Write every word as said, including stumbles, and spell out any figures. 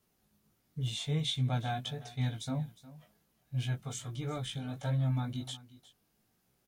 Dzisiejsi badacze twierdzą, że posługiwał się latarnią magiczną.